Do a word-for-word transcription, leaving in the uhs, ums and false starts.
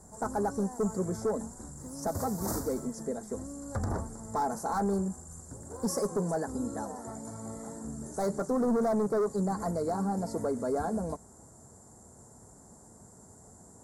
napakalaking kontribusyon sa pagbibigay inspirasyon. Para sa amin, isa itong malaking daw. Kahit patuloy ho namin kayong inaanyayahan na subaybayan ng mga